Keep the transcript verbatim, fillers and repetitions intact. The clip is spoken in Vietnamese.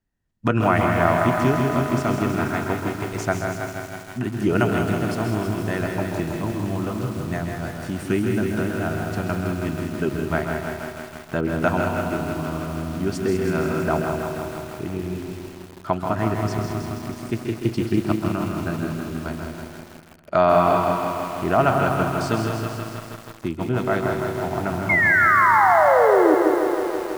Bên ngoài hàng rào phía trước và phía sau Vinh là hai cổ cây xanh. Đến giữa năm một nghìn chín trăm sáu mươi, đây là công trình có quy mô lớn ở Việt Nam và chi phí lên tới là một trăm năm mươi nghìn lượng vàng. Tại vì người ta không dùng u ét đê là đồng, không có thấy được cái, cái, cái, cái chi phí thấp của nó là vàng. Ờ, thì đó là về phần sân. Thì không biết là ai có câu hỏi nào không?